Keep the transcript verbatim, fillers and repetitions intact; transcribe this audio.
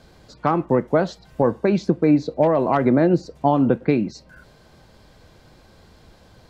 Camp request for face-to-face oral arguments on the case.